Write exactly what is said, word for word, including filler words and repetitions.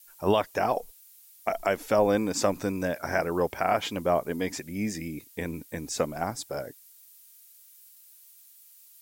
I lucked out. I, I fell into something that I had a real passion about. It makes it easy in, in some aspect.